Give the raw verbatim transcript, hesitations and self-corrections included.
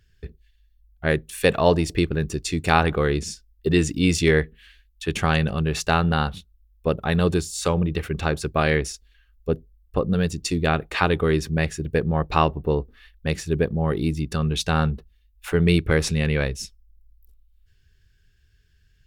or fit all these people into two categories. It is easier to try and understand that. But I know there's so many different types of buyers, but putting them into two categories makes it a bit more palpable, makes it a bit more easy to understand, for me personally anyways.